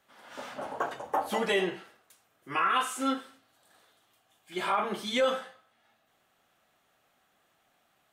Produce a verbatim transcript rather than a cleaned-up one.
Zu den Maßen. Wir haben hier